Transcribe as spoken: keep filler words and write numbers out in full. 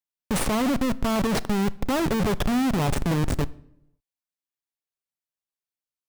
The sight of her father's grief slightly became less menacing.